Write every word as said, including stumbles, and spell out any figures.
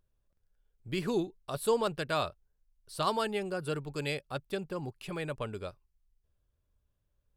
బిహు అసోమ్ అంతటా సామాన్యంగా జరుపుకునే అత్యంత ముఖ్యమైన పండుగ.